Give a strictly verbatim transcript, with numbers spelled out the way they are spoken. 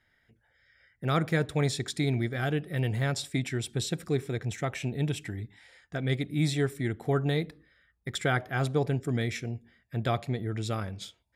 In AutoCAD twenty sixteen, we've added and enhanced features specifically for the construction industry that make it easier for you to coordinate, extract as-built information, and document your designs.